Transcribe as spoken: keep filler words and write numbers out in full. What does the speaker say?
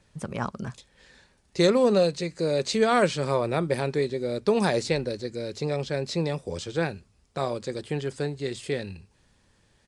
怎么样了呢？铁路呢，这个七月二十号，南北韩对这个东海线的这个金刚山青年火车站到这个军事分界线